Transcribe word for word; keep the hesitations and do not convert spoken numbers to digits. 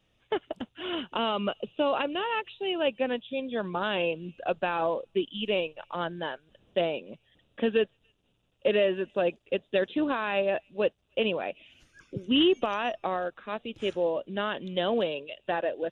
um, so I'm not actually like going to change your minds about the eating on them thing. Cause it's, it is, it's like, it's, they're too high. What, anyway, we bought our coffee table not knowing that it was